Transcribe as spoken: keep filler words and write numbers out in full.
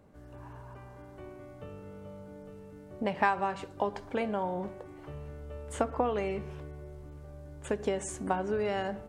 Necháváš odplynout cokoliv, co tě svazuje,